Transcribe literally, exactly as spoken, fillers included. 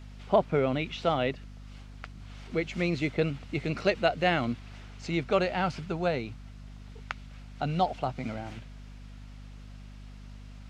popper on each side, which means you can you can clip that down, so you've got it out of the way and not flapping around.